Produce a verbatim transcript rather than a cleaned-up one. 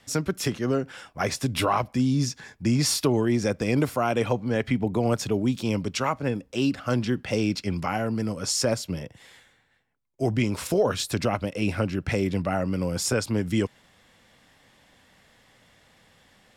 in particular likes to drop these these stories at the end of Friday, hoping that people go into the weekend, but dropping an eight hundred page environmental assessment, or being forced to drop an eight hundred page environmental assessment via